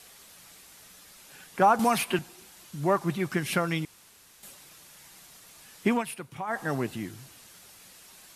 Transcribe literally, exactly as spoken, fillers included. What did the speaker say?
God wants to work with you concerning you. He wants to partner with you.